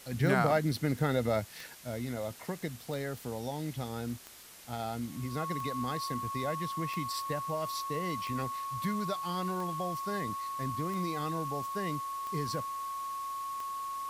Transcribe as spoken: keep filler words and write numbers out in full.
Uh, Joe no. Biden's been kind of a, uh, you know, a crooked player for a long time. Um, he's not going to get my sympathy. I just wish he'd step off stage, you know, do the honorable thing. And doing the honorable thing is a